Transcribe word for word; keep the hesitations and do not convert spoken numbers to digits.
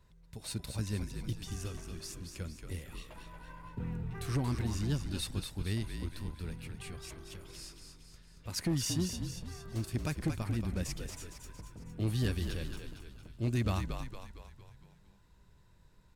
pour ce troisième épisode de Sneak On Air. Toujours un plaisir de se retrouver autour de la culture sneakers. Parce que ici, on ne fait pas que parler de basket. On vit avec elle. On débat.